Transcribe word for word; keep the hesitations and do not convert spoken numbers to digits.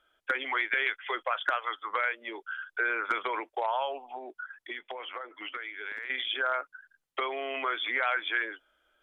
Tenho uma ideia que foi para as casas de banho de Douro Calvo e para os bancos da igreja, para umas viagens